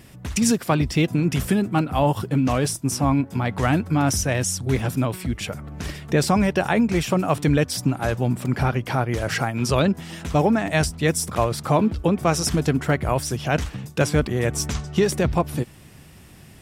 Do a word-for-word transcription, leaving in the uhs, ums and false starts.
Diese Qualitäten, die findet man auch im neuesten Song My Grandma Says We Have No Future. Der Song hätte eigentlich schon auf dem letzten Album von Kari Kari erscheinen sollen. Warum er erst jetzt rauskommt und was es mit dem Track auf sich hat, das hört ihr jetzt. Hier ist der Popfilm.